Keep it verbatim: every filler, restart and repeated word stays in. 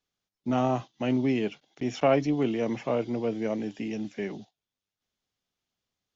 Na, mae'n wir, bydd rhaid i William rhoi'r newyddion iddi yn fyw.